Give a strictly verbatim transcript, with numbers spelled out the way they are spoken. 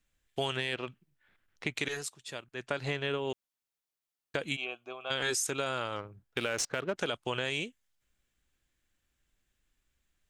poner qué quieres escuchar de tal género y él de una vez te la, te la descarga, te la pone ahí.